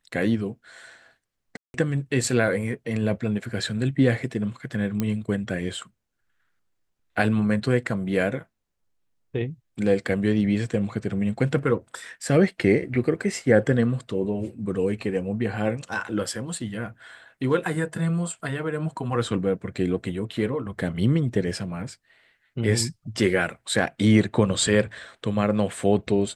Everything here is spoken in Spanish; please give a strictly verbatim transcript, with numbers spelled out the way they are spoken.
caído. También es la- en, en la planificación del viaje tenemos que tener muy en cuenta eso. Al momento de cambiar, Sí. la- el cambio de divisa tenemos que tener muy en cuenta, pero ¿sabes qué? Yo creo que si ya tenemos todo, bro, y queremos viajar, ah, lo hacemos y ya. Igual allá tenemos, allá veremos cómo resolver, porque lo que yo quiero, lo que a mí me interesa más Ujú. es llegar, o sea, ir, conocer, tomarnos fotos.